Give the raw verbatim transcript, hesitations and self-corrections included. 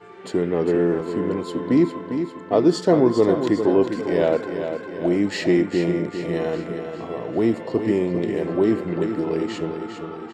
to another few minutes with Beef. Uh, this time we're going to take a look at wave shaping and uh, wave clipping and wave manipulation.